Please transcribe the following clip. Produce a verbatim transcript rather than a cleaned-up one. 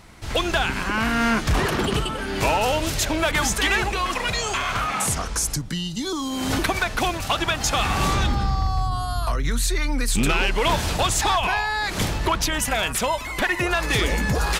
온다. 엄청나게 웃기는 Sucks to be you. 컴백홈 어드벤처. Are you seeing this too? 날 보러 어서. 꽃을 사랑한 소 페르디난드.